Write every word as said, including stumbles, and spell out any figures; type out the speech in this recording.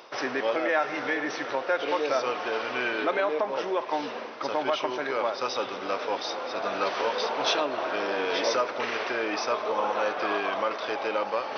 C'est les voilà. premiers arrivés, les supporters, je crois que ça... Non mais en tant que joueur, quand, quand on voit comme ça les voit. Ça, ça donne de la force, ça donne de la force. Inch'Allah. Ils savent qu'on était, ils savent qu'on a été maltraités là-bas.